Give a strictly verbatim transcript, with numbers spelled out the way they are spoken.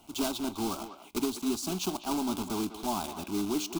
Jasnagora, it is the essential element of the reply that we wish to